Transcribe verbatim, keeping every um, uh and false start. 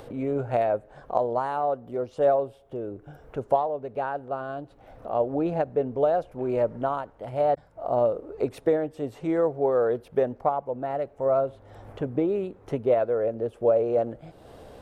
You have allowed yourselves to, to follow the guidelines. Uh, we have been blessed. We have not had uh, experiences here where it's been problematic for us to be together in this way. And